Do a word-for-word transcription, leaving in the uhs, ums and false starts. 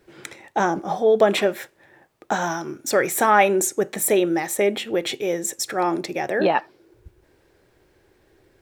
um, a whole bunch of, um, sorry, signs with the same message, which is strong together. Yeah.